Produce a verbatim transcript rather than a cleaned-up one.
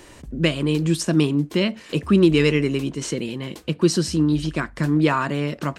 bene, giustamente, e quindi di avere delle vite serene, e questo significa cambiare proprio